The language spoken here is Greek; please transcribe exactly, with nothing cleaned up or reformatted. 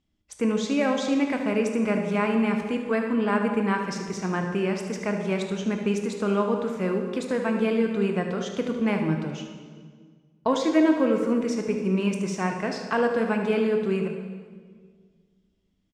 Στην ουσία όσοι είναι καθαροί στην καρδιά είναι αυτοί που έχουν λάβει την άφεση της αμαρτίας στις καρδιές τους με πίστη στο Λόγο του Θεού και στο Ευαγγέλιο του Ύδατος και του Πνεύματος. Όσοι δεν ακολουθούν τις επιθυμίες της σάρκας, αλλά το Ευαγγέλιο του Ύδατος